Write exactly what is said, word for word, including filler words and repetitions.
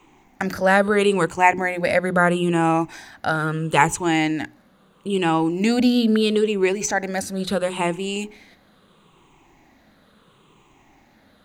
I'm collaborating. We're collaborating with everybody, you know. Um, that's when, you know, Nudie, me and Nudie really started messing with each other heavy.